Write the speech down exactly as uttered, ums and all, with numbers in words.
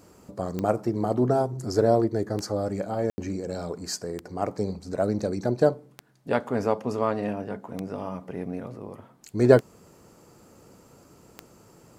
Pán Martin Maduna z realitnej kancelárie í en gé Real Estate. Martin, zdravím ťa, vítam ťa. Ďakujem za pozvanie a ďakujem za príjemný rozhovor. My ďakujem.